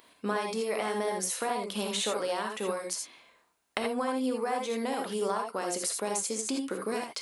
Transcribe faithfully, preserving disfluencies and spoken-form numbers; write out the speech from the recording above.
My dear M M's friend came shortly afterwards, and when he read your note he likewise expressed his deep regret.